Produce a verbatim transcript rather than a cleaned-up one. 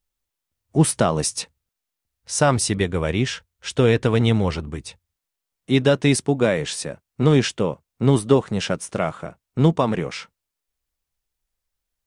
Усталость. Сам себе говоришь, что этого не может быть. И да, ты испугаешься. Ну и что? Ну сдохнешь от страха, ну помрешь.